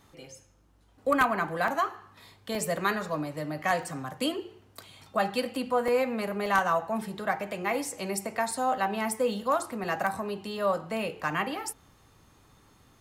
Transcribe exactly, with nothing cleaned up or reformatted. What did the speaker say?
Una buena pularda, que es de Hermanos Gómez del Mercado de Chamartín. Cualquier tipo de mermelada o confitura que tengáis, en este caso la mía es de higos, que me la trajo mi tío de Canarias.